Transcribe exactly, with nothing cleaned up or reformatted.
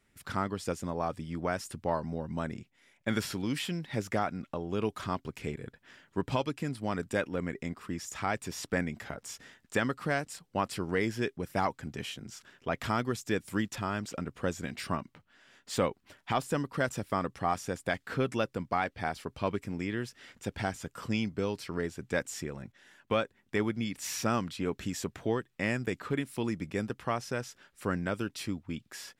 if Congress doesn't allow the U S to borrow more money. And the solution has gotten a little complicated. Republicans want a debt limit increase tied to spending cuts. Democrats want to raise it without conditions, like Congress did three times under President Trump. So House Democrats have found a process that could let them bypass Republican leaders to pass a clean bill to raise the debt ceiling. But they would need some G O P support, and they couldn't fully begin the process for another two weeks.